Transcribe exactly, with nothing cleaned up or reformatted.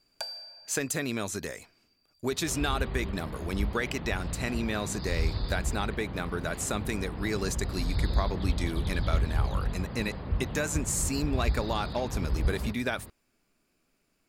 Send ten emails a day, which is not a big number. When you break it down, ten emails a day, that's not a big number. That's something that realistically you could probably do in about an hour. And, and it, it doesn't seem like a lot ultimately, but if you do that